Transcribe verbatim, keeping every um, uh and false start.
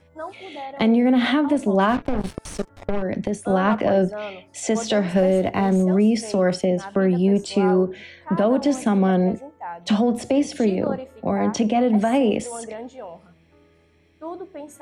And you're going to have this lack of support, this lack of sisterhood and resources for you to go to someone to hold space for you or to get advice.